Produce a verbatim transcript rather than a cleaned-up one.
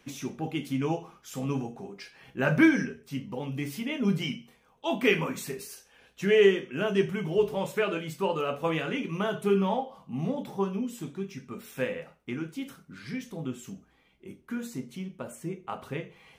sur Pochettino, son nouveau coach. La bulle, type bande dessinée, nous dit « Ok Moïse, tu es l'un des plus gros transferts de l'histoire de la Première Ligue. Maintenant, montre-nous ce que tu peux faire. » Et le titre juste en dessous. Et que s'est-il passé après?